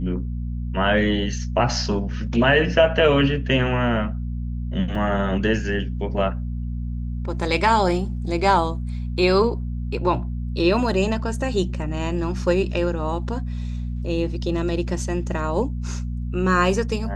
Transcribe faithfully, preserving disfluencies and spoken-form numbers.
viu? Mas passou. Mas até hoje tem uma, uma- um desejo por lá. Pô, tá legal, hein? Legal. Eu, e- bom, eu morei na Costa Rica, né? Não foi a Europa, eu fiquei na América Central, mas eu tenho